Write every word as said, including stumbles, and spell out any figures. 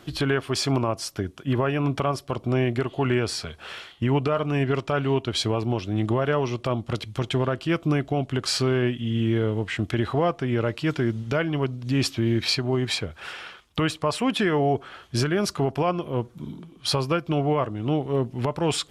эф восемнадцать, и военно-транспортные «Геркулесы», и ударные вертолеты всевозможные, не говоря уже там про противоракетные комплексы, и, в общем, перехваты, и ракеты, и дальнего действия, и всего, и вся. То есть, по сути, у Зеленского план создать новую армию. Ну, вопрос,